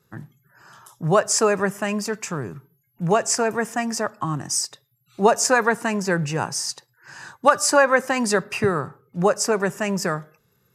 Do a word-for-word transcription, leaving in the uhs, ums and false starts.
Whatsoever things are true, whatsoever things are honest, whatsoever things are just, whatsoever things are pure, whatsoever things are